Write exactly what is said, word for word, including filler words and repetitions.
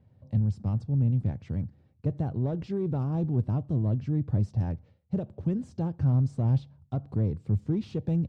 and responsible manufacturing. Get that luxury vibe without the luxury price tag. Hit up quince.com slash upgrade for free shipping